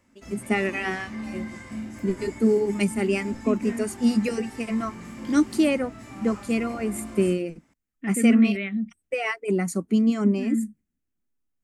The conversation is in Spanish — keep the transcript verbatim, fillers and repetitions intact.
Instagram, en YouTube, me salían cortitos y yo dije, no, no quiero, yo quiero este, Tengo una hacerme idea. idea de las opiniones Ujú.